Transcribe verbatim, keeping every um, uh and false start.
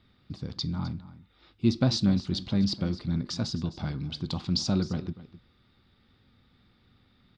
thirty-nine. He is best known for his plain-spoken and accessible poems that often celebrate the